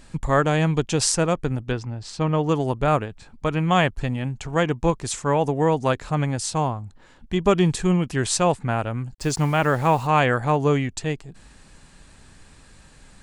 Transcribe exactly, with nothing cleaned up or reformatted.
In part I am but just set up in the business, so know little about it, but in my opinion, to write a book is for all the world like humming a song. Be but in tune with yourself, madam, 'tis no matter how high or how low you take it.